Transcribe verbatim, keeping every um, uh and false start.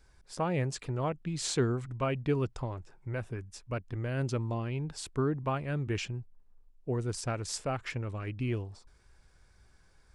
Science cannot be served by dilettante methods, but demands a mind spurred by ambition or the satisfaction of ideals.